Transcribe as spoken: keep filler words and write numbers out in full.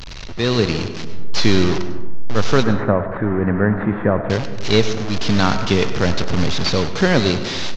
ability to refer themselves to an emergency shelter if we cannot get parental permission. So currently,